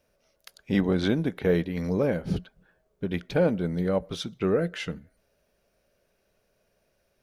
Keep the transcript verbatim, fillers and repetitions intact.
He was indicating left, but he turned in the opposite direction.